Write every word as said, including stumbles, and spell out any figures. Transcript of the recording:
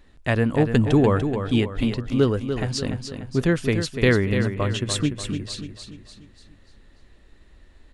At an open door, he had painted Lilith passing, with her face buried in a bunch of sweet peas.